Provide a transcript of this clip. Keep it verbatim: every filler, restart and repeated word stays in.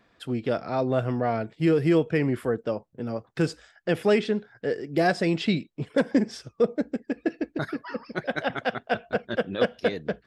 week. I, I'll let him ride. He'll he'll pay me for it though, you know, because inflation, uh, gas ain't cheap. So... No kidding.